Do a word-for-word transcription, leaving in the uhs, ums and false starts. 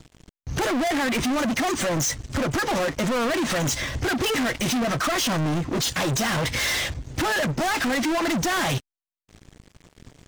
Put a red heart if you want to become friends. Put a purple heart if we're already friends. Put a pink heart if you have a crush on me, which I doubt. Put a black heart if you want me to die.